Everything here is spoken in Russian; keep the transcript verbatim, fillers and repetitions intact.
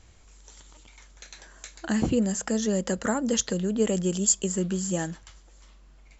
афина скажи это правда что люди родились из обезьян